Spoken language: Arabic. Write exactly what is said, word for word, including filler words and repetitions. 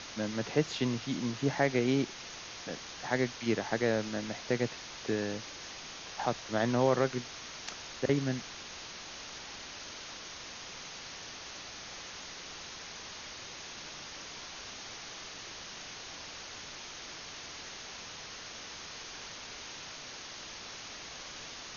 ما, ما تحسش ان في ان في حاجه ايه، حاجه كبيره، حاجه محتاجه تتحط، مع ان هو الراجل دايما